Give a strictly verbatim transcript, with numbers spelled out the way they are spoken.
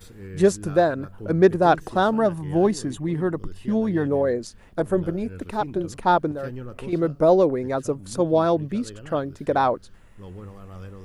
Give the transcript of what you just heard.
Just then, amid that clamor of voices, we heard a peculiar noise, and from beneath the captain's cabin there came a bellowing as of some wild beast trying to get out.